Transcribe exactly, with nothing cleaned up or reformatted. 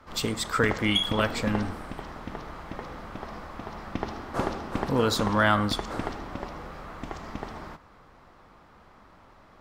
Chief's Creepy collection. Oh, there's some rounds.